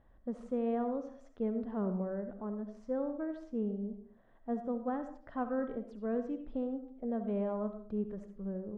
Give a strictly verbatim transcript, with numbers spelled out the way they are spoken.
The sails skimmed homeward on the silver sea as the west covered its rosy pink in a veil of deepest blue.